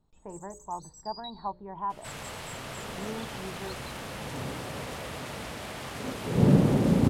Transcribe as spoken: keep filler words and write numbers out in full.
favorites while discovering healthier habits. New users.